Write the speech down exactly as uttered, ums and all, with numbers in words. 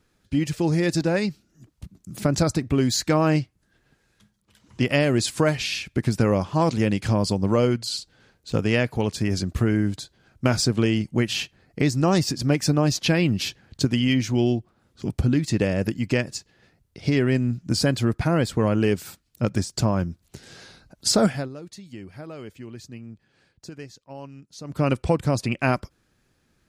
Beautiful here today. Fantastic blue sky. The air is fresh because there are hardly any cars on the roads, so the air quality has improved massively, which is nice. It makes a nice change to the usual sort of polluted air that you get here in the centre of Paris where I live at this time. So hello to you. Hello if you're listening to this on some kind of podcasting app.